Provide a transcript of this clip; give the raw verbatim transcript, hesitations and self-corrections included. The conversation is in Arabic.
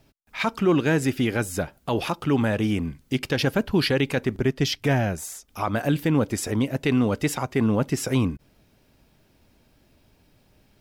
حقل الغاز في غزة أو حقل مارين اكتشفته شركة بريتش غاز عام ألف وتسعمائة وتسعة وتسعين.